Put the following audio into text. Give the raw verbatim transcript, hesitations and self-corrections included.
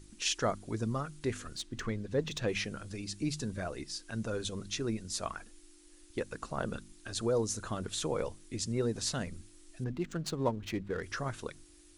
which struck with a marked difference between the vegetation of these eastern valleys and those on the Chilean side. Yet the climate, as well as the kind of soil, is nearly the same, and the difference of longitude very trifling,